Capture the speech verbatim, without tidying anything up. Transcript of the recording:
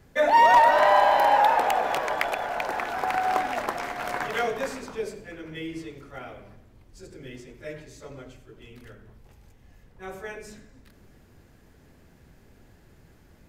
You know, this is just an amazing crowd. It's just amazing. Thank you so much for being here. Now, friends,